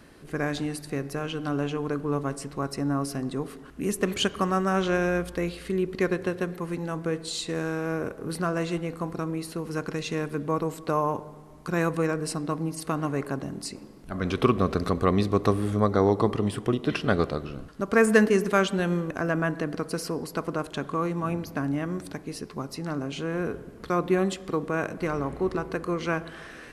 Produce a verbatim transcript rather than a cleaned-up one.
wyraźnie stwierdza, że należy uregulować sytuację neosędziów. Jestem przekonana, że w tej chwili priorytetem powinno być znalezienie kompromisu w zakresie wyborów do Krajowej Rady Sądownictwa nowej kadencji. A będzie trudno ten kompromis, bo to wymagało kompromisu politycznego także. No, prezydent jest ważnym elementem procesu ustawodawczego i moim zdaniem w takiej sytuacji należy podjąć próbę dialogu, dlatego że